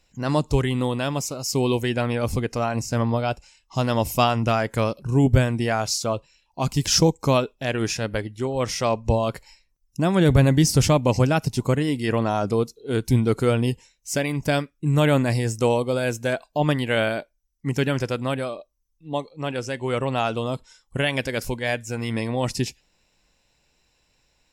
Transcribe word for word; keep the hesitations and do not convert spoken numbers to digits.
nem a Torino, nem a szólóvédelmével fogja találni szemben magát, hanem a Van Dijk-kal, Ruben Diasszal, akik sokkal erősebbek, gyorsabbak. Nem vagyok benne biztos abban, hogy láthatjuk a régi Ronaldot tündökölni. Szerintem nagyon nehéz dolga lesz, de amennyire, mint ahogy említetted, nagy, a, mag, nagy az egója Ronaldónak, rengeteget fog edzeni még most is.